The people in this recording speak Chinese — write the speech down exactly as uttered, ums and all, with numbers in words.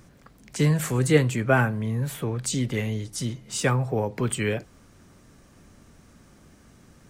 今福建举办民俗祭典以祭，香火不绝。